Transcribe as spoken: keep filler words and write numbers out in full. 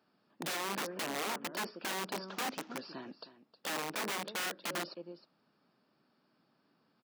During the summer, the discount is twenty percent. During the winter, it is